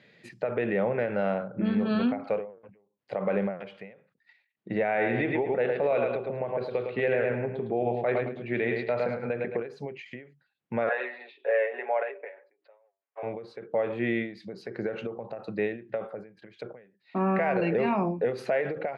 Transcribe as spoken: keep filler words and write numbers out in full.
esse tabelião, né, na, uhum. no, no cartório onde eu trabalhei mais tempo. E aí ligou para ele e falou, olha, eu tô com uma pessoa aqui, ele é muito boa, faz muito direito, está saindo daqui por esse motivo, mas é, ele mora aí perto. Então você pode, se você quiser, eu te dou o contato dele para fazer entrevista com ele. Ah, cara, legal. Eu, eu saí do cartório